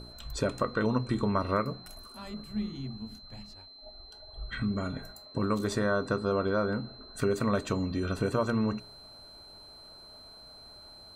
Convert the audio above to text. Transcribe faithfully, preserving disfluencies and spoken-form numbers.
O sea, pega unos picos más raros. Vale, pues lo que sea trata de variedades, ¿eh? Cerveza no la he hecho aún, tío. La cerveza va a hacerme mucho.